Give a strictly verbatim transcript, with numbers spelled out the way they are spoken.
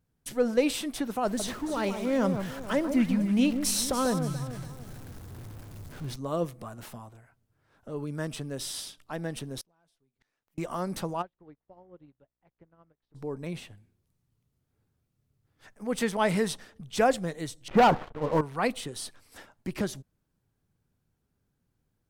relation to the Father. This is who I am. I'm the unique Son who's loved by the Father. Uh, we mentioned this, I mentioned this last week, the ontological equality, but economic subordination. Which is why his judgment is just or, or righteous, because